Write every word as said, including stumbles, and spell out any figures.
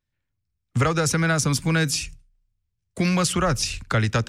Vreau de asemenea să-mi spuneți cum măsurați calitatea